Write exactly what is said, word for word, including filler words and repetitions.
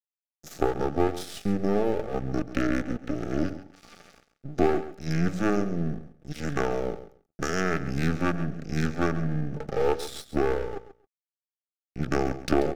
front of us, you know, on the day-to-day. But even, you know, man, even, even us that, you know, don't